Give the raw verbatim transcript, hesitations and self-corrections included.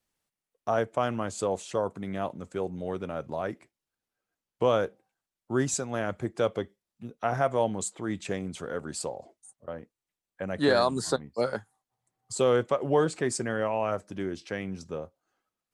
I find myself sharpening out in the field more than I'd like. But recently I picked up a, I have almost three chains for every saw, right? And I yeah, I'm the same way. So if I, worst case scenario, all I have to do is change the